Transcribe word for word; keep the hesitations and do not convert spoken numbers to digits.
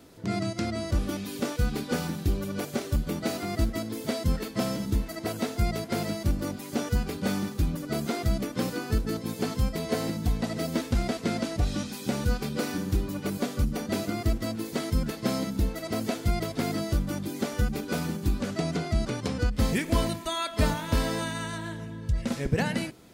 E quando toca, é pra ninguém.